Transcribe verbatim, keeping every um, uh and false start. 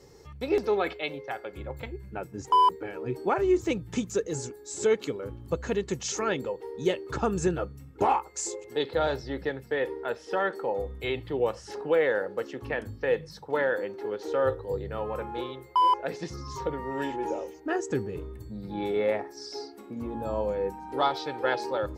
Vegans don't like any type of meat, okay? Not this apparently. Why do you think pizza is circular but cut into triangle yet comes in a box? Because you can fit a circle into a square, but you can't fit square into a circle. You know what I mean? I just sort of really dumb. Masturbate. Yes. You know it. Russian wrestler.